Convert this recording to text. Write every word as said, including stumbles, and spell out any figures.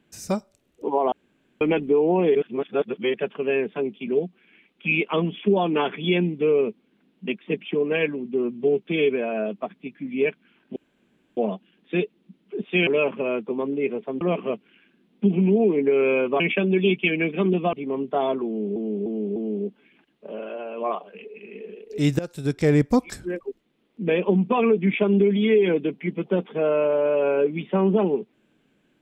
C'est ça? Voilà. Un mètre de haut et ça devait quatre-vingt-cinq kilos, qui en soi n'a rien de, d'exceptionnel ou de beauté euh, particulière. Voilà. C'est, c'est leur, euh, comment dire, c'est leur, pour nous, une, un chandelier qui a une grande valeur sentimentale ou, ou euh, voilà. Et il date de quelle époque? Ben, on parle du chandelier depuis peut-être euh, huit cents ans.